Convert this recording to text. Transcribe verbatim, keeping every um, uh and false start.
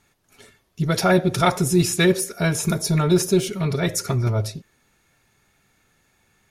Die Partei betrachtet sich selbst als nationalistisch und rechtskonservativ.